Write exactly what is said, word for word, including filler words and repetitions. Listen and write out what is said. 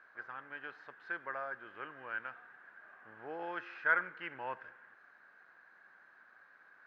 पाकिस्तान में जो सबसे बड़ा जो जुल्म हुआ है ना, वो शर्म की मौत है।